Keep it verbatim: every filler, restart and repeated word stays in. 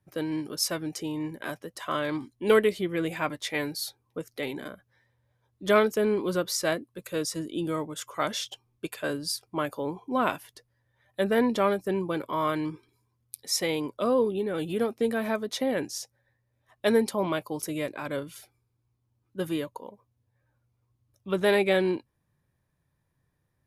Jonathan was seventeen at the time, nor did he really have a chance with Dana. Jonathan was upset because his ego was crushed because Michael left. And then Jonathan went on saying, oh, you know, you don't think I have a chance. And then told Michael to get out of the vehicle. But then again,